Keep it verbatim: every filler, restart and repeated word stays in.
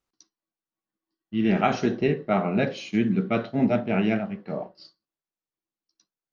Il est racheté par Lev Shud, le patron d'Imperial Records.